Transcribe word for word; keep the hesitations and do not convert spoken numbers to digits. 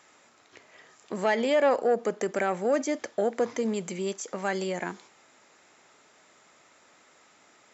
Валера опыты проводит, опыты медведь Валера.